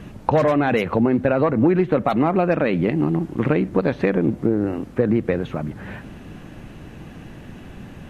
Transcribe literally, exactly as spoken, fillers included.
Coronaré como emperador, muy listo el Papa, no habla de rey, ¿eh? No, no, el rey puede ser eh, Felipe de Suabia.